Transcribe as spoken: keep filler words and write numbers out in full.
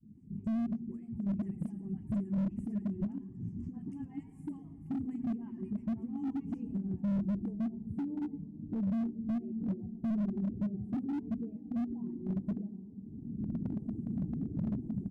Dunque, interessiamo l'azione amministrativa attraverso strumenti vari, tecnologici, formazione e di metodo, che accompagnano